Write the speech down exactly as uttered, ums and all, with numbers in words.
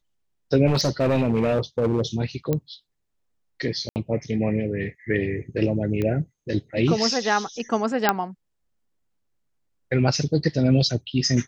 Tenemos acá denominados pueblos mágicos, que son patrimonio de, de, de la humanidad, del ¿Y cómo se llama? país. ¿Y cómo se llaman? El más cerca que tenemos aquí se